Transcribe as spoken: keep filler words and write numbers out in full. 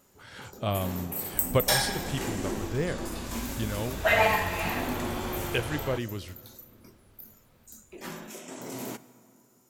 Um, but also the people that were there, you know, um, everybody was